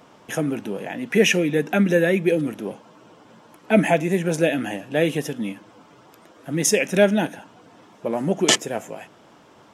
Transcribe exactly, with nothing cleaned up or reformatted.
خەم مردووە يعني پێشەوەی لە ئەم لەلایەک بێ ئەو مردووە ئەم حادیثەش بەس لای ئەم هەیە لایەکەتر نییە ئەمەی سێ اعتراف ناکە بەڵام وەکو اعتراف وایە